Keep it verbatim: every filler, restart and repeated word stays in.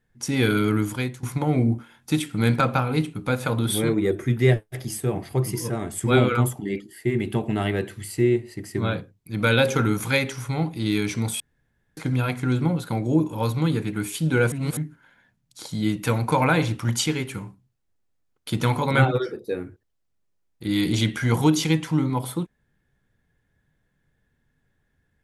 Tu sais, euh, le vrai étouffement où tu sais, tu peux même pas parler, tu peux pas faire de Ouais, son. où il y a plus d'air qui sort. Je crois que c'est ça, Oh, hein. Souvent, ouais, on pense voilà. qu'on est étouffé, mais tant qu'on arrive à tousser, c'est que c'est bon. Ouais. Et bah là, tu vois, le vrai étouffement, et euh, je m'en suis que miraculeusement, parce qu'en gros, heureusement, il y avait le fil de la fusion qui était encore là et j'ai pu le tirer, tu vois, qui était encore dans ma Ah ouais, bouche. bah, t'as- Et, et j'ai pu retirer tout le morceau.